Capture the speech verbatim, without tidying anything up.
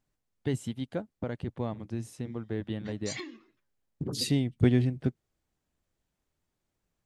específica para que podamos desenvolver bien la idea. Sí, pues yo siento